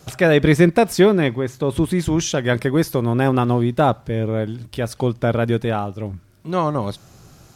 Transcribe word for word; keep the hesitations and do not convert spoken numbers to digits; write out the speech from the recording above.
scheda di presentazione, questo Susi Suscia, che anche questo non è una novità per chi ascolta il radioteatro. No, no,